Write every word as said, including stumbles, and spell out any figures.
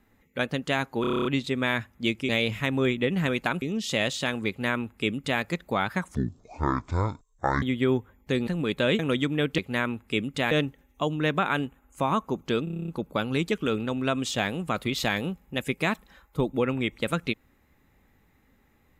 Đoàn thanh tra của DigiMark dự kiến ngày hai mươi đến hai mươi tám tiếng sẽ sang Việt Nam kiểm tra kết quả khắc phục khai thác i u u từ tháng mười tới. Nội dung nêu trên Việt Nam kiểm tra trên ông Lê Bá Anh, Phó Cục trưởng Cục Quản lý Chất lượng Nông lâm sản và Thủy sản Naficat thuộc Bộ Nông nghiệp và Phát triển